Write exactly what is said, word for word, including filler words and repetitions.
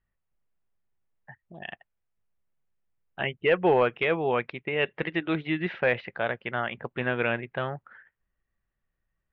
É, aqui é boa, aqui é boa. Aqui tem é, trinta e dois dias de festa, cara, aqui na, em Campina Grande. Então,